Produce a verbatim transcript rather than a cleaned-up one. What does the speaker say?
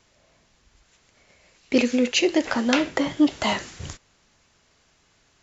переключи на канал тнт